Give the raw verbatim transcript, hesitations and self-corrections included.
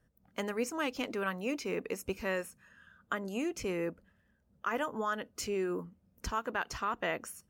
And the reason why I can't do it on YouTube is because on YouTube, I don't want it to talk about topics